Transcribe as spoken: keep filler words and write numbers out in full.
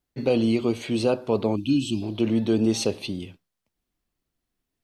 Bali refusa pendant deux ans de lui donner sa fille.